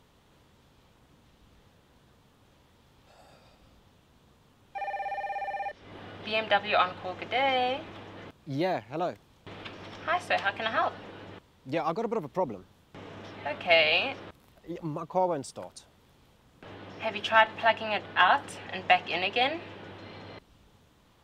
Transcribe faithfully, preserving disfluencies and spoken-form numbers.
B M W on call, good day. Yeah, hello. Hi sir, how can I help? Yeah, I got a bit of a problem. Okay. My car won't start. Have you tried plugging it out and back in again?